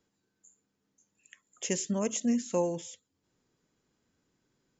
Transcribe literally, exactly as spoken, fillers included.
чесночный соус